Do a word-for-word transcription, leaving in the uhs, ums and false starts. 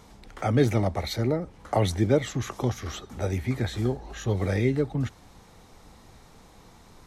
A més de la parcel·la, els diversos cossos d'edificació sobre ella construïts.